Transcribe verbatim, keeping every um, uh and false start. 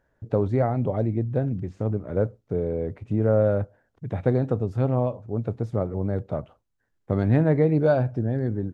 التوزيع عنده عالي جدا، بيستخدم آلات آه، كتيرة بتحتاج ان انت تظهرها وانت بتسمع الأغنية بتاعته. فمن هنا جالي بقى اهتمامي